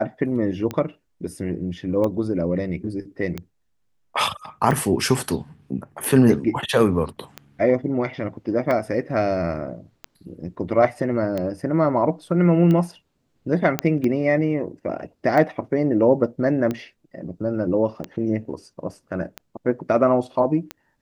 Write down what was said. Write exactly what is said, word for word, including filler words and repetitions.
عارف فيلم الجوكر، بس م- مش اللي هو الجزء الاولاني، الجزء التاني. عارفه شفته. فيلم الج- وحش قوي برضه. ايوه فيلم وحش. انا كنت دافع ساعتها، كنت رايح سينما سينما معروف سينما مول مصر، دافع ميتين جنيه يعني. فكنت قاعد حرفيا اللي هو بتمنى امشي، يعني بتمنى اللي هو الفيلم يخلص خلاص. انا حرفيا كنت قاعد انا واصحابي،